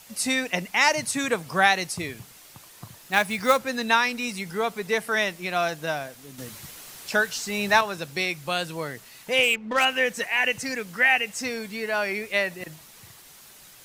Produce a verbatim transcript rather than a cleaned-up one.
an attitude of gratitude. Now, if you grew up in the nineties, you grew up a different, you know, the, the church scene, that was a big buzzword. Hey, brother, it's an attitude of gratitude, you know, and, and